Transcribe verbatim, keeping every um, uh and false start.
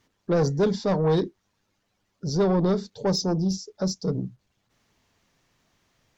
Place del Faroé, zéro neuf, trois cent dix Aston